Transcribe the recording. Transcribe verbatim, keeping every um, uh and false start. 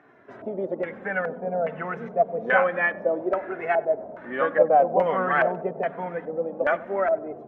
T Vs are getting thinner and thinner, and yours is definitely yeah. showing that. So you don't really have that. You don't get that boom, right? You don't get that boom that you're really looking yep. for out of the